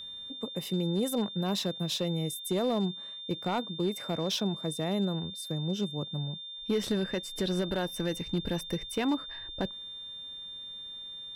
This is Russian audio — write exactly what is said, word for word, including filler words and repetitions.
Феминизм, наши отношения с телом и как быть хорошим хозяином своему животному. Если вы хотите разобраться в этих непростых темах, подписывайтесь